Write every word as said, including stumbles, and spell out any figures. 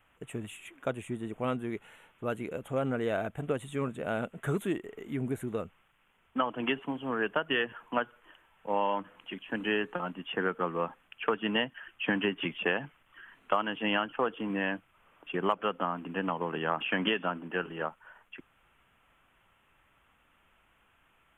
就搞就学这共产主义是吧？这个突然那里啊，很多这种呃科技用个手段。那我听见松松说，大的我哦，这全这当地切个个了，确实呢，全这几切，当然像杨确实呢，这拉不到当地的脑袋里呀，选个当地的里呀。